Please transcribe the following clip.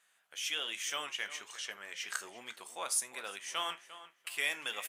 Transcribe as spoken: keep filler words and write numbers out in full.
השיר הראשון שהם, שהם שחררו מתוכו, הסינגל הראשון, כן מרפא